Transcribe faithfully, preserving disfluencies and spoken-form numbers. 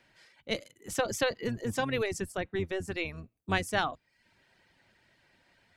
It, so, so in, in so many ways, it's like revisiting myself.